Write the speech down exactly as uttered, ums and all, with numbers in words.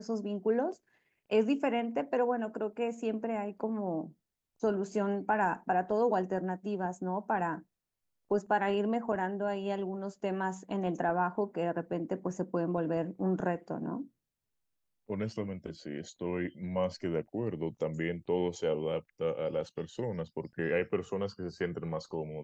esos vínculos. Es diferente, pero bueno, creo que siempre hay como solución para, para todo o alternativas, ¿no? Para, pues para ir mejorando ahí algunos temas en el trabajo que de repente pues se pueden volver un reto, ¿no? Honestamente sí, estoy más que de acuerdo. También todo se adapta a las personas, porque hay personas que se sienten más cómodas